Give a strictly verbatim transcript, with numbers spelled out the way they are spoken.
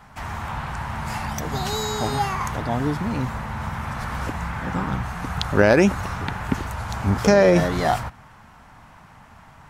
Hold on. Hold on. Hold on, it's me. Hold on. Ready? Okay. Ready, yeah.